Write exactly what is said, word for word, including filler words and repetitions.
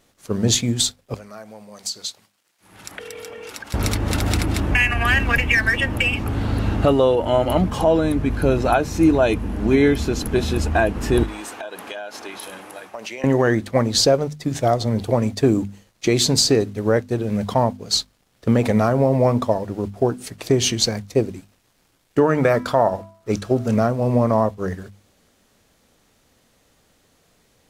for misuse of a nine one one system. nine one one, what is your emergency? Hello, um, I'm calling because I see like weird, suspicious activities at a gas station. Like on January twenty-seventh, two thousand twenty-two, Jason Sid directed an accomplice to make a nine one one call to report fictitious activity. During that call, they told the nine one one operator